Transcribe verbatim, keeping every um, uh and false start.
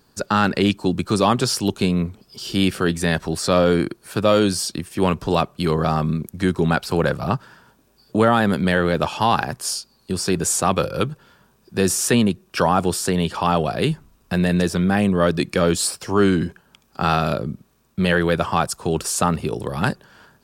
aren't equal because I'm just looking here, for example. So for those, if you want to pull up your um, Google Maps or whatever, where I am at Merewether Heights, you'll see the suburb. There's Scenic Drive or Scenic Highway, and then there's a main road that goes through uh, Merewether Heights called Sunhill, right?